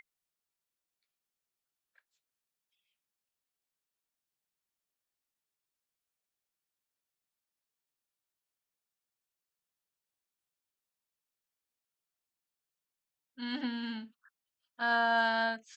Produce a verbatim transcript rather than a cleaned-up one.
嗯哼，呃，